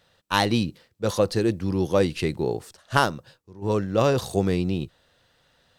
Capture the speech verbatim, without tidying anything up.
علی به خاطر دروغایی که گفت هم روح الله خمینی